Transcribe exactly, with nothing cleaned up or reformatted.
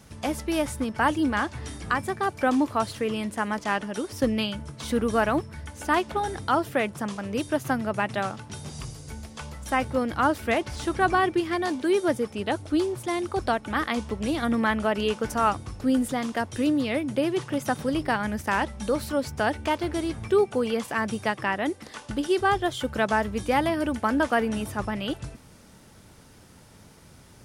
SBS नेपालीमा आजका प्रमुख अस्ट्रेलियन समाचारहरू सुन्ने सुरु गरौं साइक्लोन अल्फ्रेड सम्बन्धी प्रसङ्गबाट। साइक्लोन अल्फ्रेड शुक्रबार बिहान दुई बजेतिर क्वीन्सल्यान्डको तटमा आइपुग्ने अनुमान गरिएको छ। क्वीन्सल्यान्डका प्रिमियर डेभिड क्रिसाफुलीका अनुसार दोस्रो स्तर क्याटेगोरी टू को यस आँधीका कारण बिहिबार र शुक्रबार विद्यालयहरू बन्द गरिनेछ भने